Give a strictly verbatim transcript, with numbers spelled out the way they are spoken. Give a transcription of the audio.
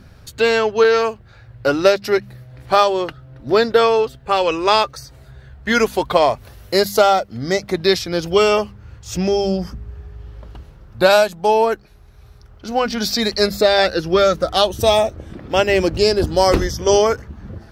steering wheel, electric, power windows, power locks. Beautiful car. Inside, mint condition as well. Smooth dashboard. Just want you to see the inside as well as the outside. My name again is Maurice Lord.